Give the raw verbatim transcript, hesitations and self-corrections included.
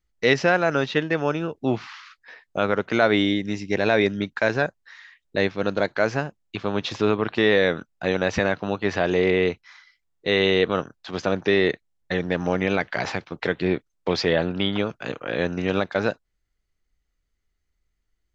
Esa, La Noche del Demonio, uff, me acuerdo que la vi, ni siquiera la vi en mi casa, la vi fue en otra casa y fue muy chistoso porque hay una escena como que sale, eh, bueno, supuestamente hay un demonio en la casa, pues creo que posee al niño, hay hay un niño en la casa.